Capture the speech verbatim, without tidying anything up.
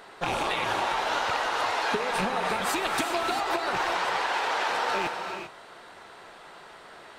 Garcia doubled over.